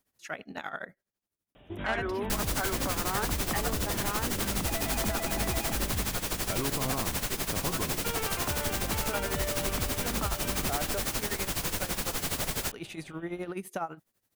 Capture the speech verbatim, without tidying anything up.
straight and narrow. الو الو طهران الو طهران الو طهران تفضل. She's really started